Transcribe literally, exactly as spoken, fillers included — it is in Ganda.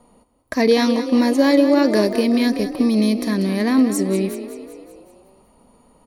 Kalyango ku mazaalibwa ge ag'emyaka ekkumi n'etaano yalambuzibwa ebifo